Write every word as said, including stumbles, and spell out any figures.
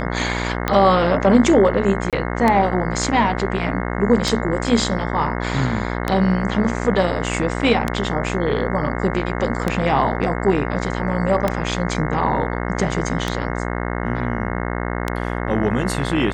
呃，反正就我的理解，在我们西班牙这边，如果你是国际生的话，嗯，他们付的学费啊，至少是忘了会比本科生要要贵，而且他们没有办法申请到奖学金，是这样子。嗯，呃，我们其实也